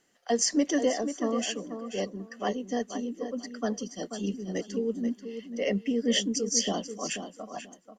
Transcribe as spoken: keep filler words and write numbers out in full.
Als Mittel der Erforschung werden qualitative und quantitative Methoden der empirischen Sozialforschung verortet.